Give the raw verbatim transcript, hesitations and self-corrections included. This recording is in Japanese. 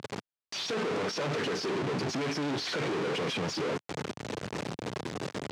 したことがたくさんあった気がするけど、絶滅しかけてた気がしますよ。